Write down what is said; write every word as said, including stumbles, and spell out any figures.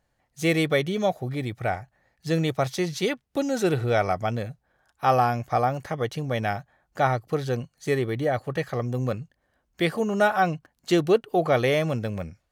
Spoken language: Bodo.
जेरैबायदि मावख'गिरिफ्रा जोंनि फारसे जेबो नोजोर होआलाबानो आलां-फालां थाबायथिंबायना गाहागफोरजों जेरैबायदि आखुथाय खालामदोंमोन, बेखौ नुना आं जोबोद अगाले मोनदोंमोन!